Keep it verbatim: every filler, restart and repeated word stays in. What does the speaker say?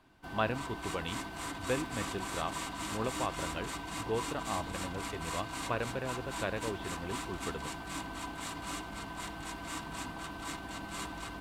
മരം കൊത്തുപണി, bell metal craft, മുളപാത്രങ്ങൾ, ഗോത്ര ആഭരണങ്ങൾ എന്നിവ പരമ്പരാഗത കരകൗശലങ്ങളിൽ ഉൾപ്പെടുന്നു.